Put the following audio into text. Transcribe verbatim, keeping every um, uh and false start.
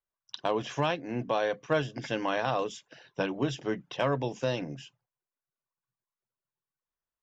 I was frightened by a presence in my house that whispered terrible things.